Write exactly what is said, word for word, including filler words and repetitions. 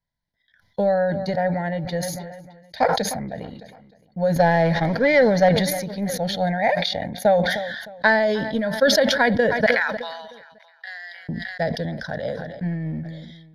Or did I want to just talk to somebody? Was I hungry or was I just seeking social interaction? So I, you know, first I tried the, the apple, and that didn't cut it. Mm.